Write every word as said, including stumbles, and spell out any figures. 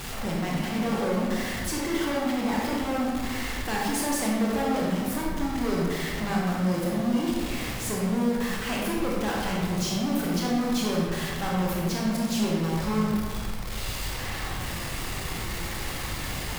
khỏe mạnh hay đau ốm, chưa kết hôn hay đã kết hôn. Và khi so sánh với quan điểm hạnh phúc thông thường mà mọi người vẫn nghĩ, dường như hạnh phúc được tạo thành từ chín mươi phần trăm môi trường và một phần trăm di truyền mà thôi.